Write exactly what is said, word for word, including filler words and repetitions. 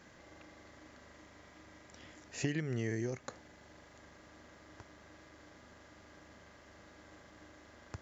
фильм нью йорк